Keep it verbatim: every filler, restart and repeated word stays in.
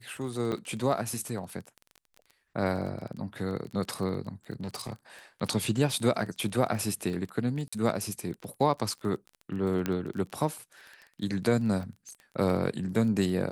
quelque chose, euh, tu dois assister en fait. Euh, donc, euh, notre, donc euh, notre, notre filière, tu dois, tu dois assister. L'économie, tu dois assister. Pourquoi? Parce que le, le, le prof, il donne, euh, il donne des, euh,